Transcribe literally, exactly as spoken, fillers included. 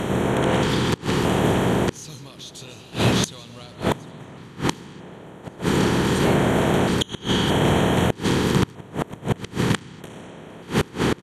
So much to, to unwrap.